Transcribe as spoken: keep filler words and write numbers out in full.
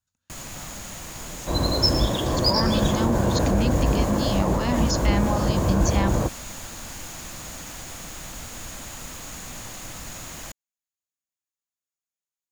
Born in Elmhurst, Connecticut, near where his family lived in town.